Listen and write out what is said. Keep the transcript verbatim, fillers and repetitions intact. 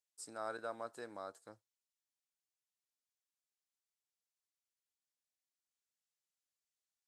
assim, na área da matemática.